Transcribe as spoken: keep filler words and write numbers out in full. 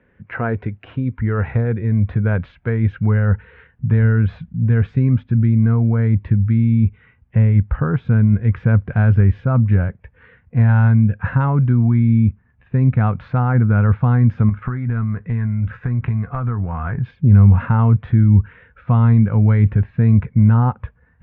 try to keep your head into that space where there's there seems to be no way to be a person except as a subject. And how do we think outside of that, or find some freedom in thinking otherwise? You know, how to find a way to think not